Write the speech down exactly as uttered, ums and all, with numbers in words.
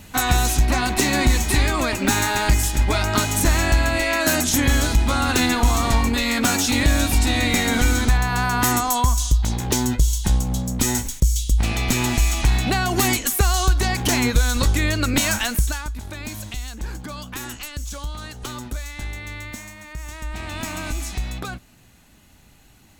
Ask how do you do it, Max? Well, I'll tell you the truth, but it won't be much use to you now. Now wait a solid decade, then look in the mirror and slap your face and go out and join a band. But